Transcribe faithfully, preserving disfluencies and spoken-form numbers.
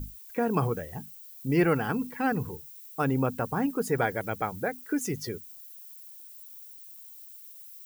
नमस्कार महोदया, मेरो नाम खान हो अनि म तपाईँको सेवा गर्न पाउँदा खुसी छु।